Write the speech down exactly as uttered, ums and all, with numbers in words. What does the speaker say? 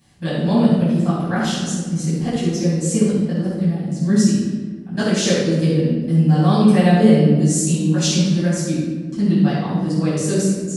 But at the moment when he thought the rashness of Monsieur Petrio's young assailant had left him at his mercy, another shout was given, and La Longue Carabine was seen rushing to the rescue, tended by all his white associates.